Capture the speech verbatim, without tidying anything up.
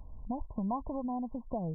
Most remarkable man of his day.